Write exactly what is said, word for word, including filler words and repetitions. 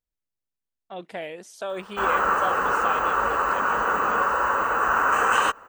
Okay, so he ends up deciding with Demi.